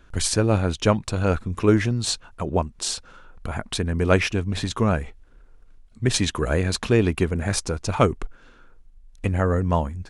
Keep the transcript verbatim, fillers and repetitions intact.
Priscilla has jumped to her conclusions at once, perhaps in emulation of Missus Gray. Missus Gray has clearly given Hester to Hope, in her own mind.